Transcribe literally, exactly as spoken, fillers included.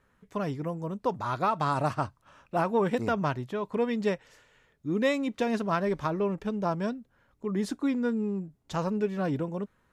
나 이런 거는 또 막아봐라라고 했단 네. 말이죠. 그러면 이제 은행 입장에서 만약에 반론을 편다면 그 리스크 있는 자산들이나 이런 거는